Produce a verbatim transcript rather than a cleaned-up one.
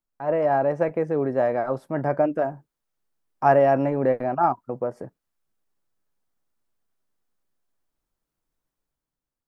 अरे यार ऐसा कैसे उड़ जाएगा, उसमें ढक्कन तो है। अरे यार नहीं उड़ेगा ना ऊपर से।